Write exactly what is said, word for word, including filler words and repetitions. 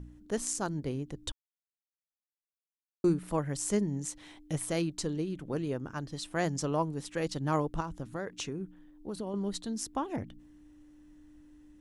This Sunday, the who for her sins essayed to lead William and his friends along the straight and narrow path of virtue, was almost inspired.